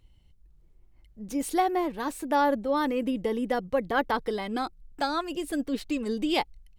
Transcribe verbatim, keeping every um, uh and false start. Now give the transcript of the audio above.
जिसलै में रसदार दोहाने दी डली दा बड्डा टक्क लैन्नां तां मिगी संतुश्टी मिलदी ऐ।